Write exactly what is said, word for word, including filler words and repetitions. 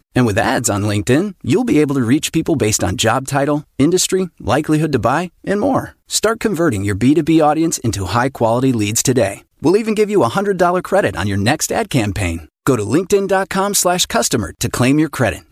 And with ads on LinkedIn, you'll be able to reach people based on job title, industry, likelihood to buy, and more. Start converting your B two B audience into high-quality leads today. We'll even give you a one hundred dollars credit on your next ad campaign. Go to linkedin.com slash customer to claim your credit.